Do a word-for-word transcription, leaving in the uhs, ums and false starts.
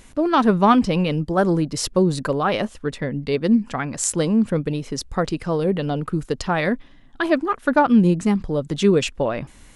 "Though not a vaunting and bloodily disposed Goliath," returned David, drawing a sling from beneath his parti-coloured and uncouth attire, "I have not forgotten the example of the Jewish boy.